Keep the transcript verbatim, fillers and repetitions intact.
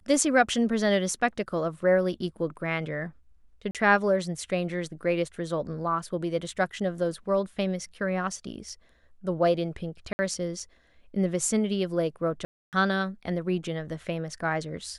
This eruption presented a spectacle of rarely equaled grandeur. To travelers and strangers, the greatest resultant loss will be the destruction of those world-famous curiosities, the white and pink terraces in the vicinity of Lake Rotohana and the region of the famous geysers.